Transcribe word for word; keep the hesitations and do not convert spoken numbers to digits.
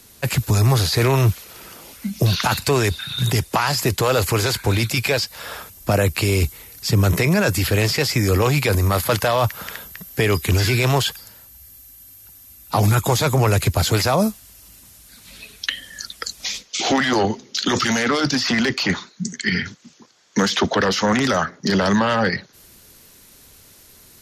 que podemos hacer un, un pacto de, de paz de todas las fuerzas políticas para que se mantengan las diferencias ideológicas, ni más faltaba, pero que no lleguemos a una cosa como la que pasó el sábado? Julio, lo primero es decirle que eh, nuestro corazón y, la, y el alma de